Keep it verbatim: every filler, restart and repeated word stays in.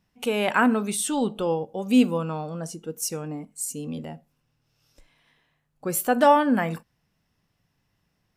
che hanno vissuto o vivono una situazione simile. Questa donna, il